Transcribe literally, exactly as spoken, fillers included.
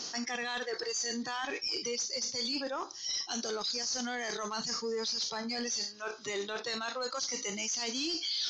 a encargar de presentar este libro, Antología Sonora de Romances Judíos Españoles del norte de Marruecos, que tenéis allí